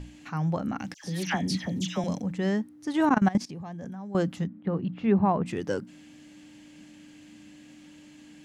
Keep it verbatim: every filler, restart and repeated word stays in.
韩文嘛，可是翻成中文，我觉得这句话还蛮喜欢的。然后我也觉得有一句话，我觉得